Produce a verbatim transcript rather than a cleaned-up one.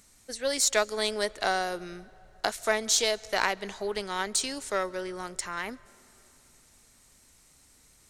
was really struggling with um, a friendship that I've been holding on to for a really long time.